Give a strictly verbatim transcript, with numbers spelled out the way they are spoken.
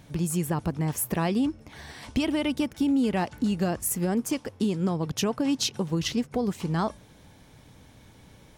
вблизи Западной Австралии. Первые ракетки мира Ига Свентек и Новак Джокович вышли в полуфинал